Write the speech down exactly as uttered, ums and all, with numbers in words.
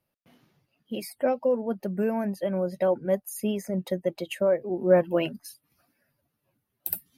He struggled with the Bruins and was dealt mid-season to the Detroit Red Wings.